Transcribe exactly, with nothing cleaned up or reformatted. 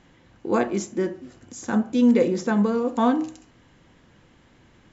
what is the something that you stumble on